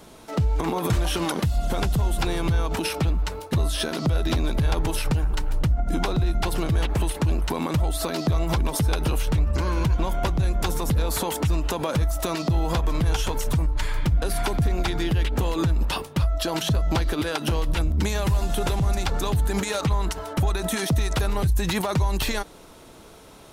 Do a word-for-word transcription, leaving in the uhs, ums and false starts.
Immer wenn ich in mein Penthouse neben Airbus bin, lass ich eine Baddie in den Airbus springen. Überleg, was mir mehr Plus bringt, weil mein Hauseingang heute noch Sergio stinkt. mm. Nachbar denkt, dass das Airsoft sind, aber extendo habe mehr Shots drin. Escorting, geh direkt all in. Pap, pap, Jump Shot, Michael Air Jordan. Mia run to the money, lauf den Biathlon. Vor der Tür steht der neueste G-Wagon.